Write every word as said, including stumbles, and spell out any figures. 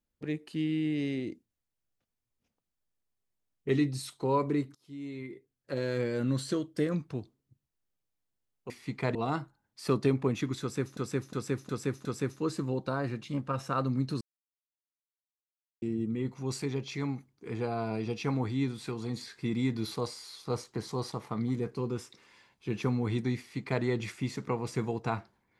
Sobre que Ele descobre que é, no seu tempo ficaria lá, seu tempo antigo, se você, se você, se você, se você, se você fosse voltar, já tinha passado muitos e meio que você já tinha já, já tinha morrido, seus entes queridos, suas, suas pessoas, sua família, todas já tinham morrido e ficaria difícil para você voltar.